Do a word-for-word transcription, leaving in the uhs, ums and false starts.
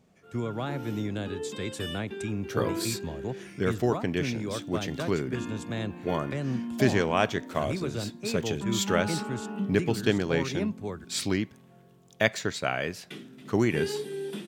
To arrive in the United States in nineteen twenty-eight model, there are four conditions, which include one, physiologic causes such as stress, nipple stimulation, sleep, exercise, coitus,